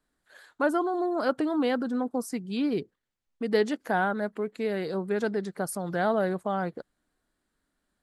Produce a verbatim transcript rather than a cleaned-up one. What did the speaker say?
Mas eu não, não- eu tenho medo de não conseguir me dedicar, né? Porque eu vejo a dedicação dela e eu falo, ai,